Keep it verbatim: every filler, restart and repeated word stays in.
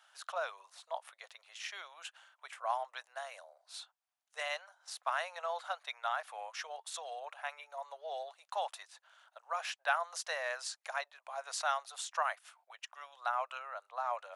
his clothes, not forgetting his shoes, which were armed with nails. Then, spying an old hunting knife or short sword hanging on the wall, he caught it, and rushed down the stairs, guided by the sounds of strife, which grew louder and louder.